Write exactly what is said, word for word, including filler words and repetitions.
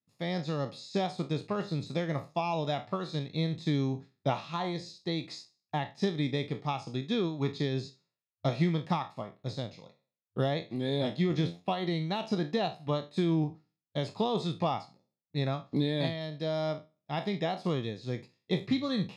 fans are obsessed with this person, so they're going to follow that person into the highest stakes activity they could possibly do, which is a human cockfight, essentially, right? Yeah. Like you're just fighting, not to the death, but to as close as possible, you know? Yeah. And uh, I think that's what it is. Like, if people didn't